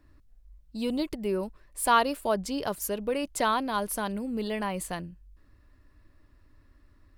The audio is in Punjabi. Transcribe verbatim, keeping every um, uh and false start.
ਯੁਨਿਟ ਦਿਓ ਸਾਰੇ ਫੌਜੀ ਅਫਸਰ ਬੜੇ ਚਾਅ ਨਾਲ ਸਾਨੂੰ ਮਿਲਣ ਆਏ ਸਨ.